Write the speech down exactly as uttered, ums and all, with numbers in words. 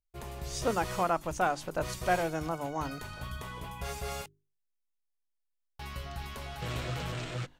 Still not caught up with us, but that's better than level one.